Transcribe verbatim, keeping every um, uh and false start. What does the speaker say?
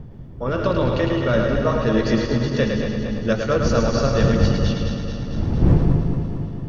En attendant qu'Hannibal débarque avec ses troupes d'Italie, la flotte s'avança vers Utique.